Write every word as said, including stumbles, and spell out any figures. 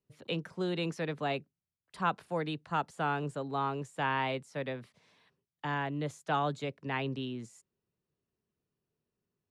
including sort of like top forty pop songs alongside sort of uh, nostalgic nineties